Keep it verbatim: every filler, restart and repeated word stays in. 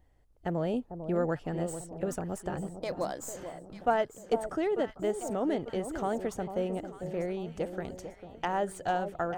Emily, Emily, you were working on this. Working it was almost done. It was. But it's clear that this moment is calling for something very different. As of our